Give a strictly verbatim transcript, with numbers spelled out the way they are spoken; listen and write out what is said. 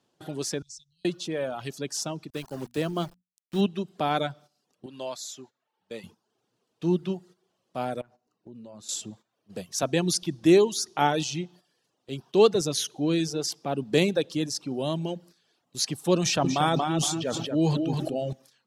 com você nessa noite é a reflexão que tem como tema tudo para o nosso bem. Tudo para o nosso bem. Sabemos que Deus age em todas as coisas para o bem daqueles que o amam, dos que foram chamados de acordo com